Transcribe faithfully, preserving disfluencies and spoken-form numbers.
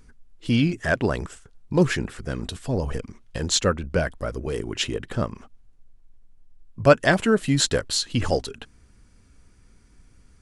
He, at length, motioned for them to follow him and started back by the way which he had come. But after a few steps he halted.